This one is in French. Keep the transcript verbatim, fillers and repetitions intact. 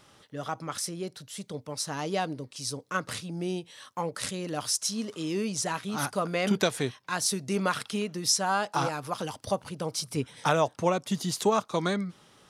Le rap marseillais, tout de suite, on pense à I A M. Donc, ils ont imprimé, ancré leur style. Et eux, ils arrivent ah, quand même tout à, fait. à se démarquer de ça ah. et à avoir leur propre identité. Alors, pour la petite histoire, quand même,